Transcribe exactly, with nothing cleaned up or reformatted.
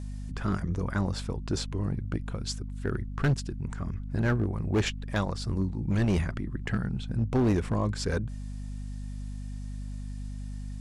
time, though Alice felt disappointed because the fairy prince didn't come, and everyone wished Alice and Lulu many happy returns, and Bully the Frog said,